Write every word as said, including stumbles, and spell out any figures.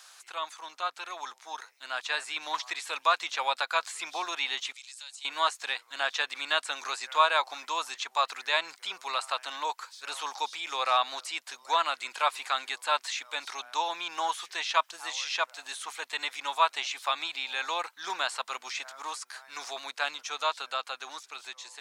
A înfruntat răul pur. În acea zi, monștrii sălbatici au atacat simbolurile civilizației noastre. În acea dimineață îngrozitoare, acum douăzeci și patru de ani, timpul a stat în loc. Râsul copiilor a amuțit, goana din trafic a înghețat și pentru două mii nouă sute șaptezeci și șapte de suflete nevinovate și familiile lor, lumea s-a prăbușit brusc. Nu vom uita niciodată data de unsprezece septembrie.